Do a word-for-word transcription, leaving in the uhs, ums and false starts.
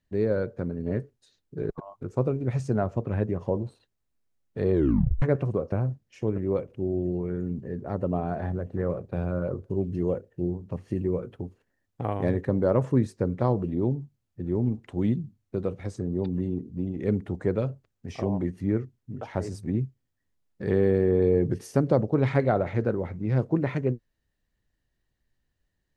اللي هي الثمانينات. الفترة دي بحس انها فترة هادية خالص. آه، حاجة بتاخد وقتها، الشغل ليه وقته، القعدة مع أهلك ليه وقتها، الخروج ليه وقته، الترفيه ليه وقته. اه. يعني كان بيعرفوا يستمتعوا باليوم. اليوم طويل، تقدر تحس ان اليوم ليه ليه قيمته كده، مش يوم اه. بيطير ده مش حقيقي. حاسس بيه. آه، بتستمتع بكل حاجة على حدة لوحديها، كل حاجة